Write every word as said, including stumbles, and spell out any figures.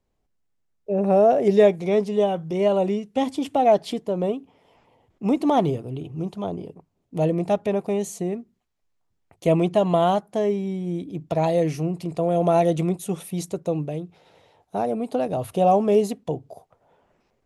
Aham, Ilha Grande, Ilha Bela ali, pertinho de Paraty também. Muito maneiro ali, muito maneiro. Vale muito a pena conhecer, que é muita mata e, e praia junto, então é uma área de muito surfista também. Ah, é muito legal. Fiquei lá um mês e pouco.